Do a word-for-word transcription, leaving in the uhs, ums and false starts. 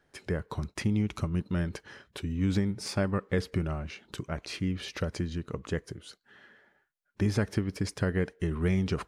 their continued commitment to using cyber espionage to achieve strategic objectives. These activities target a range of